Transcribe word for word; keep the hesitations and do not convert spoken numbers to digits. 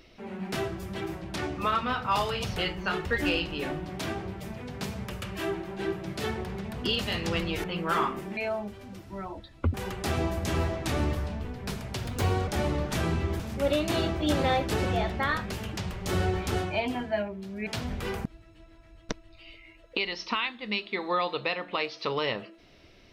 Mama always did some forgave you, even when you did wrong. Real world. Wouldn't it be nice to get that? In the real. It is time to make your world a better place to live.